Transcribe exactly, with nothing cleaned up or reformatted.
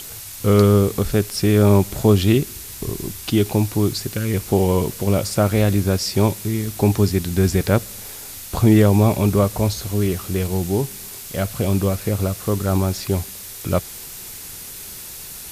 euh, En fait, c'est un projet euh, qui est composé, c'est-à-dire pour, pour la, sa réalisation est composé de deux étapes. Premièrement, on doit construire les robots et après on doit faire la programmation. La